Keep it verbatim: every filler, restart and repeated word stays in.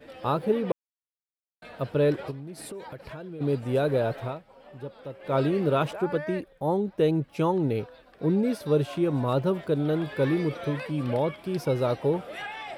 आखिरी बार अप्रैल उन्नीस सौ अट्ठानवे में दिया गया था, जब तत्कालीन राष्ट्रपति ओंग तेंग च्योंग ने उन्नीस वर्षीय माधव कन्नन कलीमुथु की मौत की सजा को